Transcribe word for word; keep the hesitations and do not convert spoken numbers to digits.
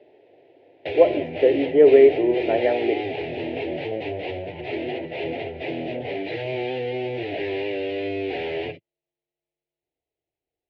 What is the easier way to Nanyang Link?